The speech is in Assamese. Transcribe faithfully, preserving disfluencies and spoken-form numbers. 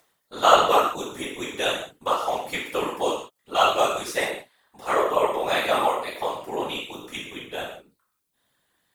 লালবাগ উদ্ভিদ উদ্যান বা সংক্ষিপ্ত ৰূপত লালবাগ হৈছে ভাৰতৰ বঙাইগাঁৱৰ এখন পুৰণি উদ্ভিদ উদ্যান।